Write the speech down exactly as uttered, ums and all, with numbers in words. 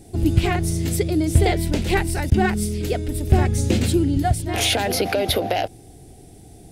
Be cats sitting in steps with cat-sized bats. Yep, it's a fact. Truly lost now. Trying to go to a better